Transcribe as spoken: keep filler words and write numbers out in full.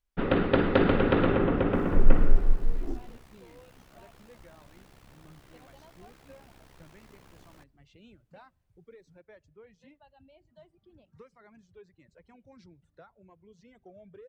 Tá? O preço, repete, dois de... Dois pagamentos de dois mil e quinhentos. Dois pagamentos de dois mil e quinhentos. Aqui é um conjunto, tá? Uma blusinha com ombreira.